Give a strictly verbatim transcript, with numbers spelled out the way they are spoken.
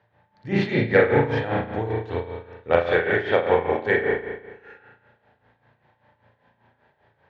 Dicen que a dos se han puesto la cerveza por motel.